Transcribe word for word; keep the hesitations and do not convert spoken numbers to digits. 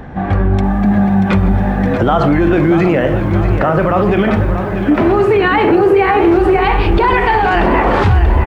Last video पे views ही नहीं आए, कहाँ से बढ़ा दूं पेमेंट? व्यूज नहीं आए, व्यूज नहीं आए, व्यूज नहीं आए, क्या रटा लगा रखा है?